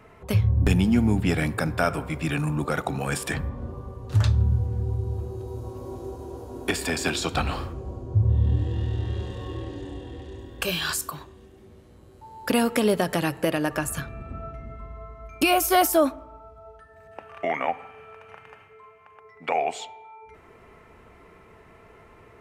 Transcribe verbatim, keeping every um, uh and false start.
De niño me hubiera encantado vivir en un lugar como este. Este es el sótano. Qué asco. Creo que le da carácter a la casa. ¿Qué es eso? Uno. Dos.